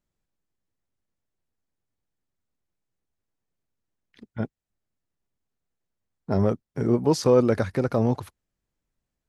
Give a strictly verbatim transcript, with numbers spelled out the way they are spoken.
أنا- بص هقول لك احكي لك عن موقف.